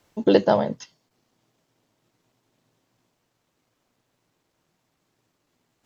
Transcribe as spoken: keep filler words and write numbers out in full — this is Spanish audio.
completamente.